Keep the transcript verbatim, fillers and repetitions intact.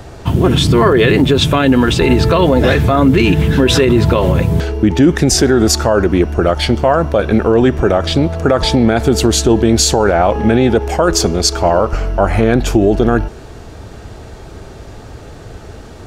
What a story. I didn't just find a Mercedes Gullwing, I found the Mercedes Gullwing. We do consider this car to be a production car, but in early production, production methods were still being sorted out. Many of the parts in this car are hand-tooled and are